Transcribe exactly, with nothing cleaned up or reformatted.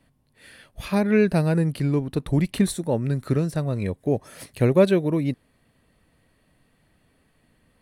화를 당하는 길로부터 돌이킬 수가 없는 그런 상황이었고 결과적으로 이